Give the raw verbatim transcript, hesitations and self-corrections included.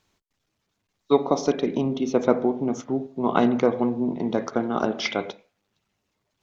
So kostete ihn dieser verbotene Flug nur einige Runden in der Kölner Altstadt.